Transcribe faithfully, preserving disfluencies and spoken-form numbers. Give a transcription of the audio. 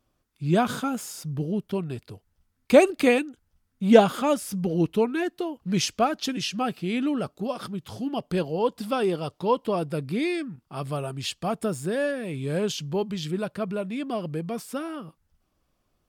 יחס ברוטו נטו. כן, כן, יחס ברוטו נטו. משפט שנשמע כאילו לקוח מתחום הפירות והירקות או הדגים, אבל המשפט הזה יש בו בשביל הקבלנים הרבה בשר.